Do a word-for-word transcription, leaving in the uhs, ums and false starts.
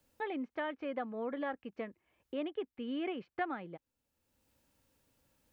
നിങ്ങൾ ഇൻസ്റ്റാൾ ചെയ്ത modular kitchen എനിക്ക് തീരെ ഇഷ്ടമായില്ല.